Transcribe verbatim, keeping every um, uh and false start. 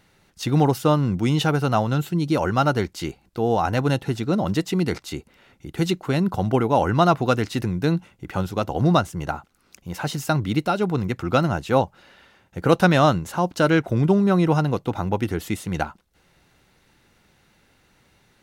지금으로선 무인샵에서 나오는 순이익이 얼마나 될지, 또 아내분의 퇴직은 언제쯤이 될지, 퇴직 후엔 건보료가 얼마나 부과될지 등등 변수가 너무 많습니다. 사실상 미리 따져보는 게 불가능하죠. 그렇다면 사업자를 공동명의로 하는 것도 방법이 될 수 있습니다.